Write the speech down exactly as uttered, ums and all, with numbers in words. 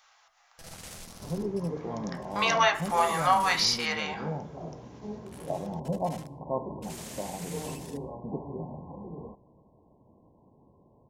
Милая пони, новые серии.